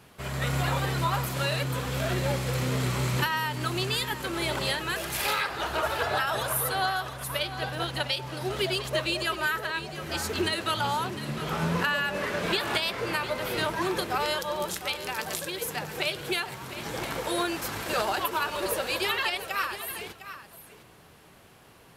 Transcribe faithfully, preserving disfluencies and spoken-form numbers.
Äh, nominieren tun wir niemand. Außer die Speltenbürger wollten unbedingt ein Video machen, ist ihnen überlassen. Ähm, wir täten aber dafür hundert Euro spenden an das Hilfswerk Feldkirch. Und ja, jetzt machen wir unser Video und gehen Gas.